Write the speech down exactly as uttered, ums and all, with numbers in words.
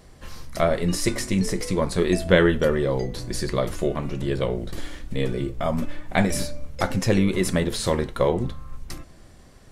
uh, in sixteen sixty-one. So it is very, very old. This is like four hundred years old, nearly. Um, and it's, I can tell you, it's made of solid gold.